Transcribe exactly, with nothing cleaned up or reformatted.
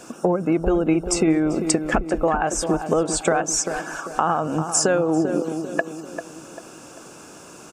or the ability to, to cut the glass with low stress. Um, so